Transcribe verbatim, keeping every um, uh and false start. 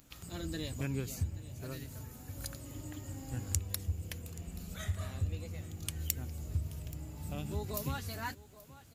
Dan guys, Bugo mo, sirat.